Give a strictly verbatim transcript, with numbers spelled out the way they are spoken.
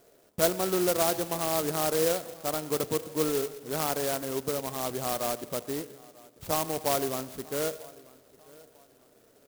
පැල්මල්ලුල්ල රාජමහා විහාරය, තරංගොඩ පොත්ගුල් විහාරය යන උභය මහා විහාරාධිපති සාමෝපාලි වංශික